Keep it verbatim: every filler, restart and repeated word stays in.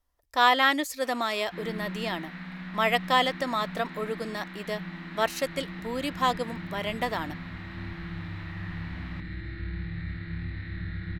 കാലാനുസൃതമായ ഒരു നദിയാണ്, മഴക്കാലത്ത് മാത്രം ഒഴുകുന്ന ഇത് വർഷത്തിൽ ഭൂരിഭാഗവും വരണ്ടതാണ്.